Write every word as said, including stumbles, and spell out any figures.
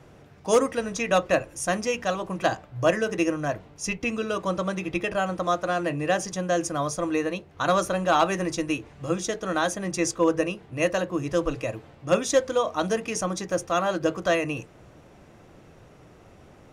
కోరుట్ల నుంచి డాక్టర్ సంజయ్ కల్వకుంట్ల బరిలోకి దిగనున్నారు. సిట్టింగుల్లో కొంతమందికి టికెట్ రానంత మాత్రాన నిరాశ చెందాల్సిన అవసరం లేదని, అనవసరంగా ఆవేదన చెంది భవిష్యత్తును నాశనం చేసుకోవద్దని నేతలకు హితవు పలికారు. భవిష్యత్తులో అందరికీ సముచిత స్థానాలు దక్కుతాయని